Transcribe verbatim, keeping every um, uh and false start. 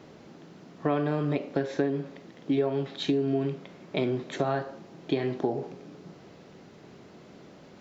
Ronald MacPherson, Leong Chee Mun and Chua Thian Poh.